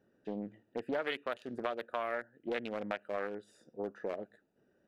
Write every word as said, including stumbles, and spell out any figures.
If you have any questions about the car, any one of my cars or truck,